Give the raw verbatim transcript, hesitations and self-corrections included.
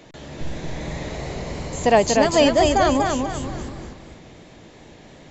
Срочно выйду замуж.